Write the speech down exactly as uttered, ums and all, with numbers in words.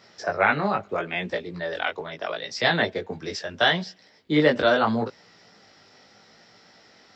Serrano, actualment l'himne de la Comunitat Valenciana, que compleix cent anys, i l'entrada de la Mur